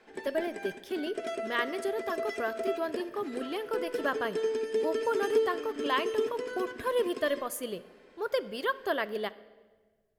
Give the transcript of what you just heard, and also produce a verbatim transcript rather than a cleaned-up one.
ଯେତେବେଳେ ଦେଖିଲି ମ୍ୟାନେଜର ତାଙ୍କ ପ୍ରତିଦ୍ୱନ୍ଦ୍ୱୀଙ୍କ ମୂଲ୍ୟାଙ୍କ ଦେଖିବା ପାଇଁ ଗୋପନରେ ତାଙ୍କ କ୍ଲାଏଣ୍ଟଙ୍କ କୋଠରୀ ଭିତରେ ପଶିଲେ, ମୋତେ ବିରକ୍ତ ଲାଗିଲା।